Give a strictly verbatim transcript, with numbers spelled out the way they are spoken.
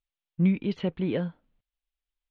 nyetableret